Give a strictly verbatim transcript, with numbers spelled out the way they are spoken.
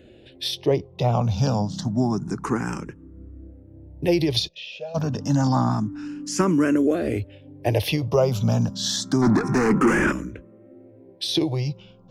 straight downhill toward the crowd. Natives shouted in alarm. Some ran away, and a few brave men stood their ground. Suey